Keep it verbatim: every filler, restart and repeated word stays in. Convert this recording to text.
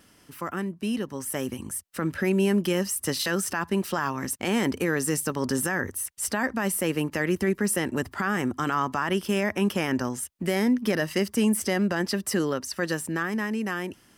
For unbeatable savings, from premium gifts to show-stopping flowers and irresistible desserts, start by saving thirty-three percent with Prime on all body care and candles. Then get a fifteen-stem bunch of tulips for just nine ninety-nine.